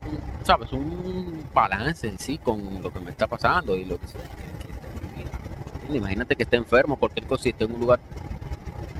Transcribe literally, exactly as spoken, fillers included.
¿sabes? Un balance en sí con lo que me está pasando y lo que se... Imagínate que esté enfermo, cualquier cosita en un lugar